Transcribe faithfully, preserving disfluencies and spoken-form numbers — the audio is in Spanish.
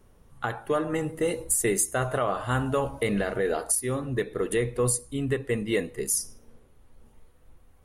Actualmente se está trabajando en la redacción de proyectos independientes.